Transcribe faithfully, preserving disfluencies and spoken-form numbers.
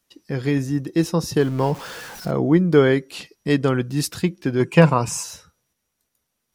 réside essentiellement à Windhoek et dans le district de Karas.